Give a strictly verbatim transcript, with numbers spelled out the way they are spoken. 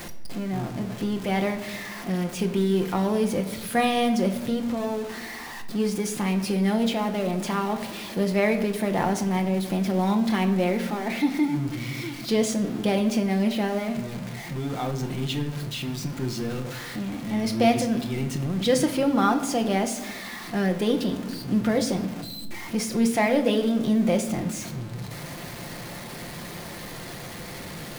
you know, it'd be better uh, to be always with friends, with people, use this time to know each other and talk. It was very good for Dallas and I. We spent a long time very far, mm-hmm. just getting to know each other. Yeah. We, I was in Asia and she was in Brazil. Yeah. And, and we spent we getting to know just a few months, I guess, uh, dating in person. We, we started dating in distance.